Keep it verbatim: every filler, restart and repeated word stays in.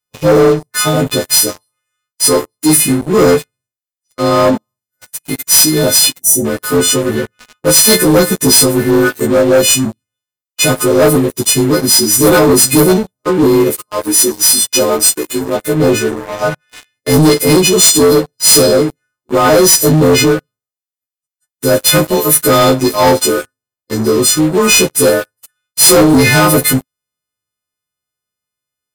whole context. So, so if you would, um, you can see that, see my clip over here. Let's take a look at this over here in Revelation chapter eleven of the two witnesses. Then I was given a reed, obviously this is John speaking, like a measuring rod, and the angel stood, saying, Rise and measure that temple of God, the altar, and those who worship there. So we have a